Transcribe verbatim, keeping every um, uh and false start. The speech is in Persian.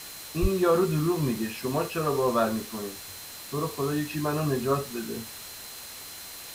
این یارو دروغ میگه، شما چرا باور میکنید؟ تو رو خدا یکی منو نجات بده.